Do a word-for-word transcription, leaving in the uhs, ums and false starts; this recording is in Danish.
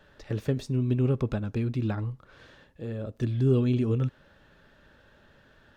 halvfems minutter på Bernabeu, de er lange, øh, og det lyder jo egentlig underligt.